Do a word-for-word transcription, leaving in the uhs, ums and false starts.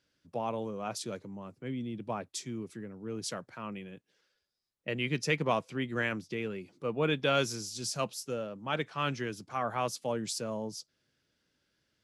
bottle that lasts you like a month. Maybe you need to buy two if you're going to really start pounding it. And you could take about three grams daily. But what it does is just helps the mitochondria is the powerhouse of all your cells.